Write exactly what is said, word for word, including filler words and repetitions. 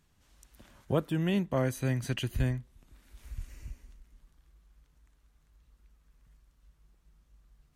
What do you mean by saying such a thing?